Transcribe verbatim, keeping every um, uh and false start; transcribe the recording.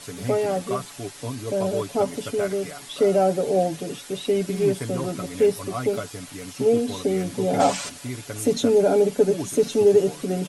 bayağı bir tartışmalı şeyler de oldu. İşte şeyi biliyorsunuz, Facebook'un neyin şeyiydi ya, seçimleri, Amerika'daki seçimleri etkilemiş